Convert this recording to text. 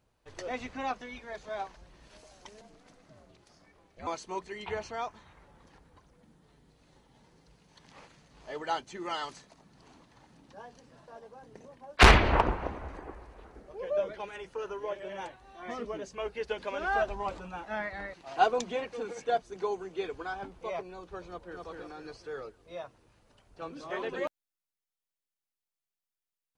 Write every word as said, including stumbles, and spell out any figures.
Guys, you cut off their egress route. You want to smoke their egress route? Hey, we're down to two rounds. Okay, don't come any further right than that. Right. See where the smoke is, don't come any further right than that. Alright, alright. Have them get it to the steps and go over and get it. We're not having fucking yeah. another person up here up fucking here. unnecessarily. Yeah. Tell them just go.